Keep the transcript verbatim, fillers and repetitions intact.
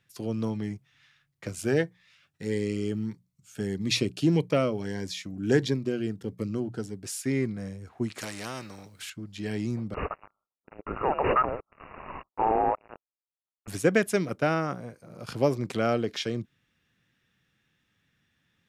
אסטרונומי כזה, ומי שהקים אותה, הוא היה איזשהו לג'נדרי אנטרפנור כזה בסין, הוי קאיאן או שו ג'יאין. וזה בעצם, אתה, החברה הזאת נקלעה לקשיים.